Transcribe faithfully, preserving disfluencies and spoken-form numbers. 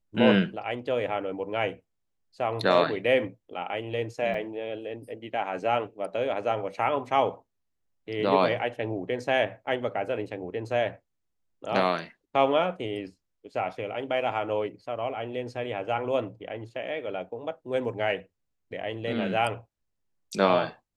Một ừ. là anh chơi ở Hà Nội một ngày, xong tới buổi đêm là anh lên xe, ừ. anh lên anh đi ra Hà Giang, và tới ở Hà Giang vào sáng hôm sau thì rồi. Như vậy anh phải ngủ trên xe, anh và cả gia đình phải ngủ trên xe đó. Rồi. Không á thì giả sử là anh bay ra Hà Nội, sau đó là anh lên xe đi Hà Giang luôn, thì anh sẽ gọi là cũng mất nguyên một ngày để anh lên ừ. Hà Giang. Rồi.